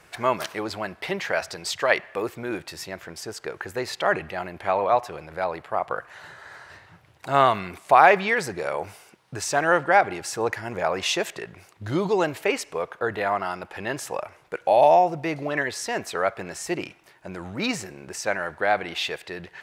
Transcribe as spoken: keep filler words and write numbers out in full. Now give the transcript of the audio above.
moment. It was when Pinterest and Stripe both moved to San Francisco, because they started down in Palo Alto in the valley proper. Um, five years ago, the center of gravity of Silicon Valley shifted. Google and Facebook are down on the peninsula, but all the big winners since are up in the city. And the reason the center of gravity shifted